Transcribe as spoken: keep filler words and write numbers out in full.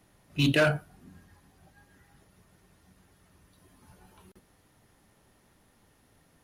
Peter.